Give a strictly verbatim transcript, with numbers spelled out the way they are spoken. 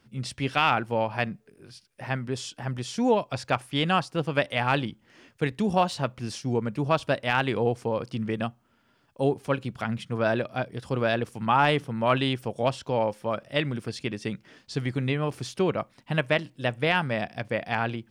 en spiral, hvor han, han, blev, han blev sur og skaffe fjender, i stedet for at være ærlig. Fordi du også har blevet sur, men du har også været ærlig over for dine venner. Og folk i branchen. Du var ærlig, jeg tror, du var ærlig for mig, for Molly, for Rosgaard, for alle mulige forskellige ting. Så vi kunne nemmere forstå dig. Han har valgt, lad være med at være ærlig.